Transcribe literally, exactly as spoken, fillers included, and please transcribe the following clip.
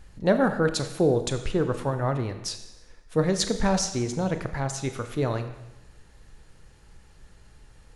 It never hurts a fool to appear before an audience, for his capacity is not a capacity for feeling.